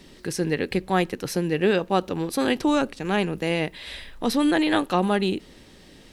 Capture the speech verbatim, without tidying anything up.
住んでる結婚相手と住んでるアパートもそんなに遠いわけじゃないので、あそんなになんかあまり